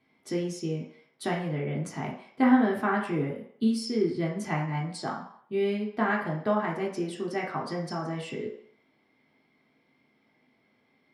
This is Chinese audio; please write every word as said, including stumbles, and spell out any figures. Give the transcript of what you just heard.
这一些专业的人才，但他们发觉一是人才难找，因为大家可能都还在接触，在考证照，在学。